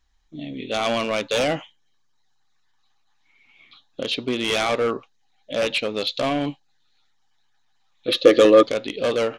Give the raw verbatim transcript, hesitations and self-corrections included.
Maybe that one right there. That should be the outer edge of the stone. Let's take a look at the other